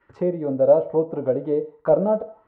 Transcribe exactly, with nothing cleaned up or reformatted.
ಕಚೇರಿಯೊಂದರ ಶ್ರೋತೃಗಳಿಗೆ ಕರ್ನಾಟಕ